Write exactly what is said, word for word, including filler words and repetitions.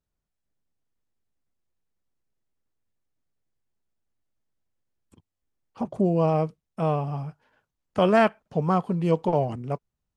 ครอบครัวเอ่อตอนแรกผมมาคนเดียวก่อนแล้ว